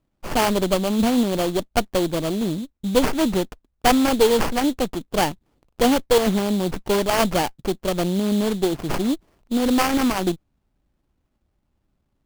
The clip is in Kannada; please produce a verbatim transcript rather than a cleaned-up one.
ಸಾವಿರದ ಒಂಬೈನೂರ ಎಪ್ಪತ್ತೈದರಲ್ಲಿ ವಿಶ್ವಜಿತ್ ತಮ್ಮದೇ ಸ್ವಂತ ಚಿತ್ರ ಕಹತೆ ಹೈ ಮುಜ್ಕೋ ರಾಜಾ ಚಿತ್ರವನ್ನು ನಿರ್ದೇಶಿಸಿ ನಿರ್ಮಾಣ ಮಾಡಿ